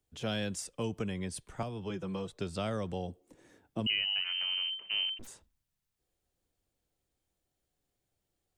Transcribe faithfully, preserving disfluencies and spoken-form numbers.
Giants opening is probably the most desirable. Um,